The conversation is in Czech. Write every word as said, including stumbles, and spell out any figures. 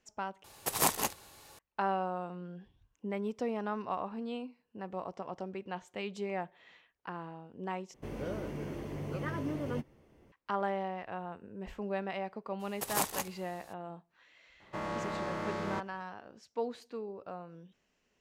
zpátky. Um, není to jenom o ohni, nebo o tom, o tom být na stage a, a najít... Ale uh, my fungujeme i jako komunita, takže uh, se člověk podívá na spoustu um,